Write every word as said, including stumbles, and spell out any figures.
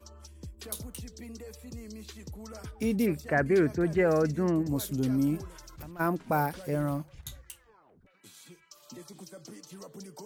Eid Kabir tó jẹ́ ọdún mùsùlùmí a máa ń pa ẹran.